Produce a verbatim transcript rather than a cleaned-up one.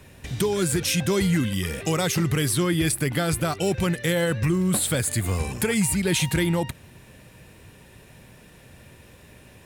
douăzeci și doi iulie, orașul Brezoi este gazda Open Air Blues Festival. Trei zile și trei nopți